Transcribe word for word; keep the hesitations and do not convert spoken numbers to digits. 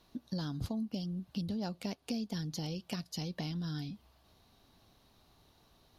南豐徑見到有雞雞蛋仔格仔餅賣